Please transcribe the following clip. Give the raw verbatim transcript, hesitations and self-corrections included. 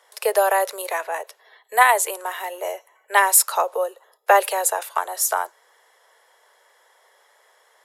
که دارد می رود. نه از این محله، نه از کابل، بلکه از افغانستان.